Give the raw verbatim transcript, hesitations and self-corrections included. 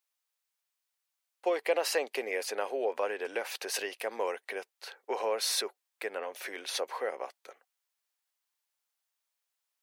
Pojkarna sänker ner sina hovar i det löftesrika mörkret och hör sucken när de fylls av sjövatten.